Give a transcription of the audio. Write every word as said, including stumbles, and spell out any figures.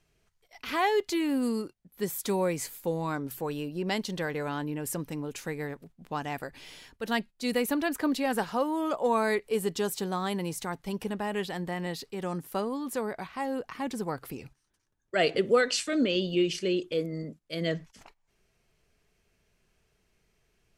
How do the stories form for you? You mentioned earlier on, you know, something will trigger whatever. But like, do they sometimes come to you as a whole, or is it just a line and you start thinking about it and then it, it unfolds? Or, or how, how does it work for you? Right. It works for me usually in, in a